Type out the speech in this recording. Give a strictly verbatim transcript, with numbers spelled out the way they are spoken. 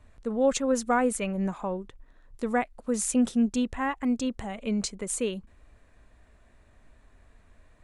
The water was rising in the hold. The wreck was sinking deeper and deeper into the sea.